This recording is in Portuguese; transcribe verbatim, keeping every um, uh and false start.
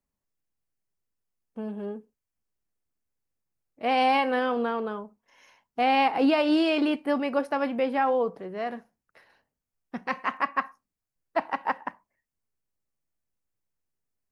Uhum. É, não, não, não. É, e aí ele também gostava de beijar outras, era?